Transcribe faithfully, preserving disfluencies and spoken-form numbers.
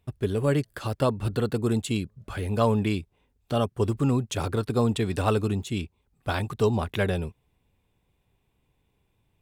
ఆ పిల్లవాడి ఖాతా భద్రత గురించి భయంగా ఉండి, తన పొదుపును జాగ్రత్తగా ఉంచే విధాల గురించి బ్యాంకుతో మాట్లాడాను.